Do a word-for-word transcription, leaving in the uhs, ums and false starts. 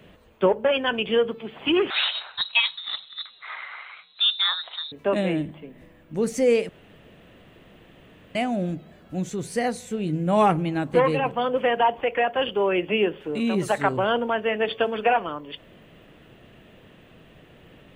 Tô bem na medida do possível. Tô é, bem, sim. Você é um, um sucesso enorme na T V. Tô gravando Verdades Secretas dois, isso. isso. Estamos acabando, mas ainda estamos gravando.